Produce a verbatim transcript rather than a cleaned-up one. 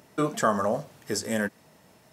terminal is energy